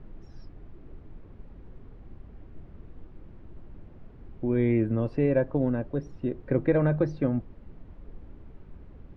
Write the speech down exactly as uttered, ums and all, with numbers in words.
Pues no sé, era como una cuestión, creo que era una cuestión